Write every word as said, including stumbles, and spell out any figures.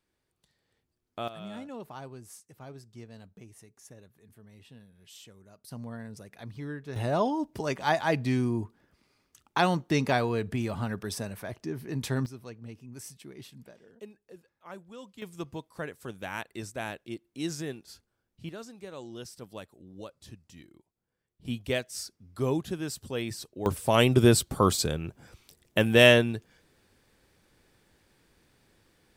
Uh, I mean, I know if I was if I was given a basic set of information and it showed up somewhere and it was like, I'm here to help. Like I, I do. I don't think I would be one hundred percent effective in terms of like making the situation better. And I will give the book credit for that, is that it isn't, he doesn't get a list of like what to do. He gets, go to this place or find this person, and then